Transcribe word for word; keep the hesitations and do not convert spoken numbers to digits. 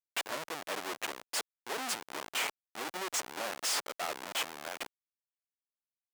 Franklin Edward Jones. What is lunch? Maybe it's less about reaching magic.